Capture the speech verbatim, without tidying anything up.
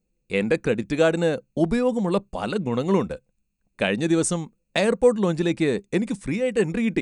എന്റെ ക്രെഡിറ്റ് കാർഡിന് ഉപയോഗമുള്ള പല ഗുണങ്ങളുണ്ട്. കഴിഞ്ഞ ദിവസം എയർപോർട്ട് ലോഞ്ചിലേക്ക് എനിക്ക് ഫ്രീ ആയിട്ട് എൻട്രി കിട്ടി.